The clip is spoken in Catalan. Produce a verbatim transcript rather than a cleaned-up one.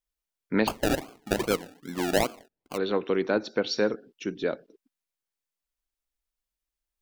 Més tard va ser lliurat a les autoritats per ser jutjat.